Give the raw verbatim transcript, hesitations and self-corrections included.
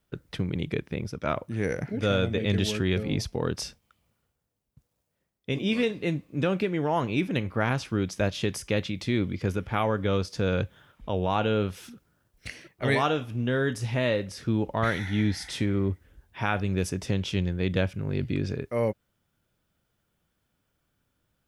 too many good things about yeah the the industry work, of though. esports. And even in, don't get me wrong, even in grassroots, that shit's sketchy too, because the power goes to a lot of I mean, a lot of nerds' heads who aren't used to having this attention, and they definitely abuse it. Oh.